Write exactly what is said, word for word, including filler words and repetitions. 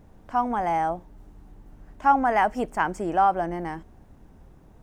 ท่องมาแล้วท่องมาแล้วผิด สามสี่ รอบแล้วเนี่ยนะ